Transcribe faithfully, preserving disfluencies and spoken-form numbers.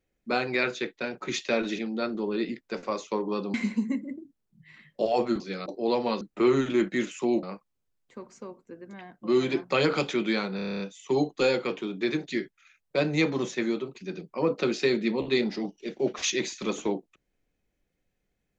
Ben gerçekten kış tercihimden dolayı ilk defa sorguladım. Abi ya olamaz. Böyle bir soğuk. Ya. Çok soğuktu değil mi? O Böyle dönem. dayak atıyordu yani. Soğuk dayak atıyordu. Dedim ki ben niye bunu seviyordum ki dedim. Ama tabii sevdiğim o değilmiş. O, o kış ekstra soğuk.